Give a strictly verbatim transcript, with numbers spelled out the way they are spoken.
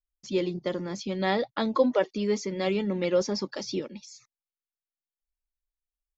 y el internacional han compartido escenario en numerosas ocasiones.